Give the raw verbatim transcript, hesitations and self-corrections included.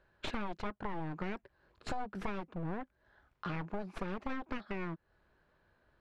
शाळेच्या प्रयोगात चूक जायत म्हूण आबूज जायत रावता हांव.